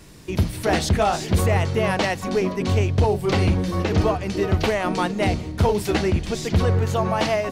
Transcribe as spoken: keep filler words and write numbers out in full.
Fresh cut, sat down as he waved the cape over me and buttoned it around my neck cozily. Put the clippers on my head